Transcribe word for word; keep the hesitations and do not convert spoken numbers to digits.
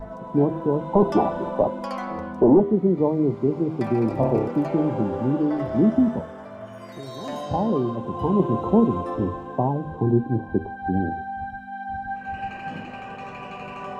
North Shore Postmaster Club, where Rick is enjoying his business of doing public speaking and meeting new people. Tally at the time of recording is five hundred sixteen.